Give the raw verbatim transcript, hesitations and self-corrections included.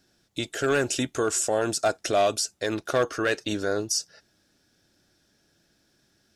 He currently performs at clubs and corporate events